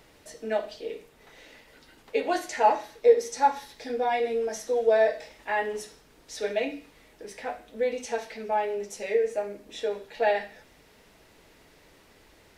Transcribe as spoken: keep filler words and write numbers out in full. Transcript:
knock you. It was tough. It was tough combining my schoolwork and swimming. It was really tough combining the two, as I'm sure Claire